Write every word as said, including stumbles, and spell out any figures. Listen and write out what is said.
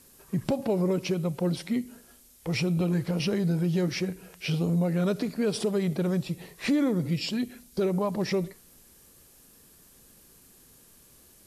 I po powrocie do Polski poszedł do lekarza i dowiedział się, że to wymaga natychmiastowej interwencji chirurgicznej, która była początkiem.